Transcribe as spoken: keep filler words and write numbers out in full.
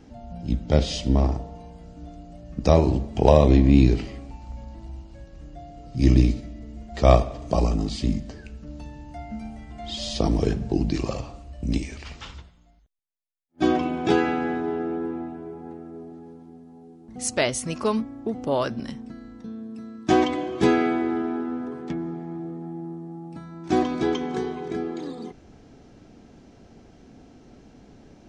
i pesma dal plavi vir ili kap pala na zid, samo je budila mir. S pesnikom u podne.